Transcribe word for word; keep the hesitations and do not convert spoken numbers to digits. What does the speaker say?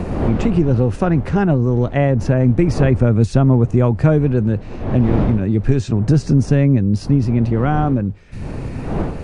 cheeky little funny kind of little ad saying be safe over summer with the old COVID and the and your, you know, your personal distancing and sneezing into your arm and